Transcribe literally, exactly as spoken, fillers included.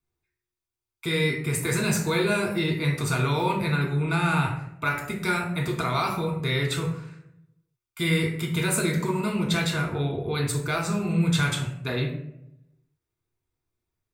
que, que estés en la escuela, y en tu salón, en alguna práctica, en tu trabajo, de hecho, que, que quieras salir con una muchacha o, o en su caso un muchacho, de ahí.